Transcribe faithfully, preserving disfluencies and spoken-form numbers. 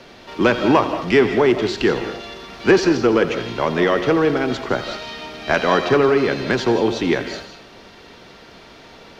Let luck give way to skill. This is the legend on the Artilleryman's crest at Artillery and Missile O C S.